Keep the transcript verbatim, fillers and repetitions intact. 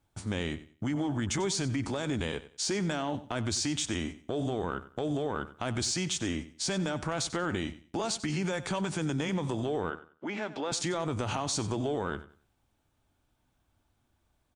made. We will rejoice and be glad in it. Save now, I beseech thee, O Lord. O Lord, I beseech thee, send now prosperity. Blessed be he that cometh in the name of the Lord. We have blessed you out of the house of the Lord.